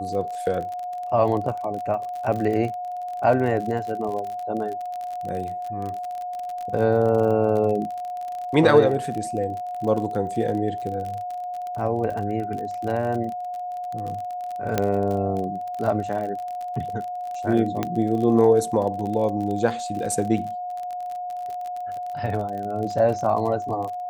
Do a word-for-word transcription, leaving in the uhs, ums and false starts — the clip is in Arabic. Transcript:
بالظبط فعلا. اه منطقة حول الكعبة قبل ايه؟ قبل ما يبنيها سيدنا ابراهيم. تمام. ايوه. مم. آه مين اول طيب امير في الاسلام؟ برضو كان في امير كده. اول امير في الاسلام. آه. آه لا مش عارف. مش عارف بي- صح. بي- بيقولوا ان هو اسمه عبد الله بن جحش الاسدي. ايوه ايوه مش عارف صح، عمر اسمع